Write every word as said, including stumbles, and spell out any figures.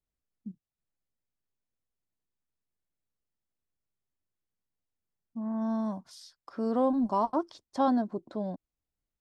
아, 그런가? 기차는 보통